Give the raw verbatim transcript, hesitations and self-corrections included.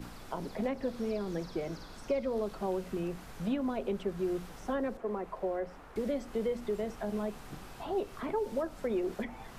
Um, connect with me on LinkedIn, schedule a call with me, view my interviews, sign up for my course, do this, do this, do this. I'm like, hey, I don't work for you.